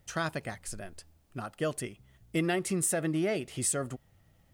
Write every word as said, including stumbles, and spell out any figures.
traffic accident, not guilty. In nineteen seventy-eight, he served